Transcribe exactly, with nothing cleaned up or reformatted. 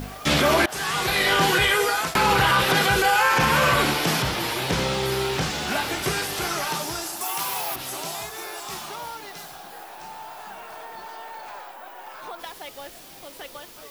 最高です。最高です。